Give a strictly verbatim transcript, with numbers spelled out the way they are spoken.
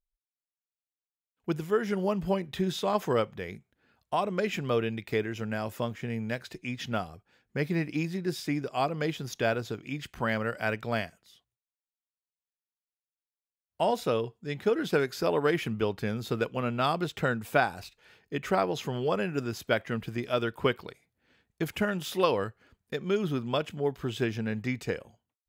With the version one point two software update, automation mode indicators are now functioning next to each knob, making it easy to see the automation status of each parameter at a glance. Also, the encoders have acceleration built in so that when a knob is turned fast, it travels from one end of the spectrum to the other quickly. If turned slower, it moves with much more precision and detail.